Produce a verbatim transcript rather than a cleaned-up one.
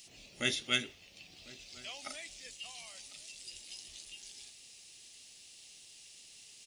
Where's, where's, where's, where's, Don't make this hard.